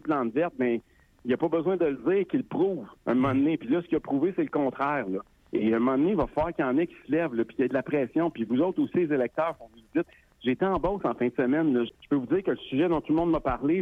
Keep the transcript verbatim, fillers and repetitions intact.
plante verte, ben il n'y a pas besoin de le dire qu'il le prouve à un moment donné. Puis là, ce qu'il a prouvé, c'est le contraire, là. Et à un moment donné, il va falloir qu'il y en ait qui se lèvent, là, puis qu'il y ait de la pression. Puis vous autres aussi, les électeurs, faut vous dites, j'étais en Beauce en fin de semaine, là. Je peux vous dire que le sujet dont tout le monde m'a parlé,